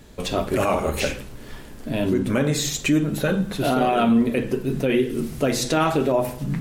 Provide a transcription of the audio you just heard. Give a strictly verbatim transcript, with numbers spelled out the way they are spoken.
type of oh, college. Okay. And with many students then? To start um, it, they they started off